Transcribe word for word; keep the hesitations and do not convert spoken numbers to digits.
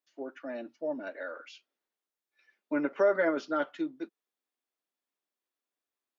Fortran format errors. When the program is not too big,